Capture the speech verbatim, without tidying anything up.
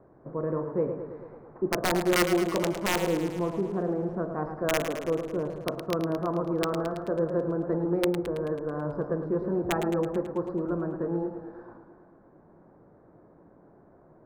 poder-ho fer. I per tant jo vull començar a agrair molt sincerament la tasca de totes les persones, homes i dones, que des del manteniment, que des de l'atenció sanitària heu fet possible mantenir